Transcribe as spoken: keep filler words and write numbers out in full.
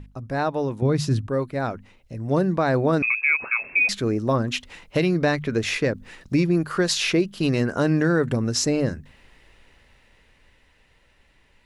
A babble of voices broke out, and one by one hastily launched, heading back to the ship, leaving Chris shaking and unnerved on the sand.